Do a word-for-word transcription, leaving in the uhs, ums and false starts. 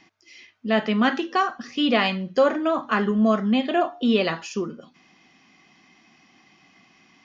La temática gira en torno al humor negro y el absurdo.